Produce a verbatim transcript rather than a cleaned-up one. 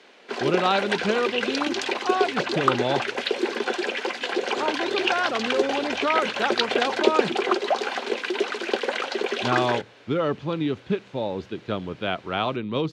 What did Ivan the Terrible do? I'll just kill them all. Oh, look at that. I'm the only one in charge. That worked out fine. Now, there are plenty of pitfalls that come with that route, and most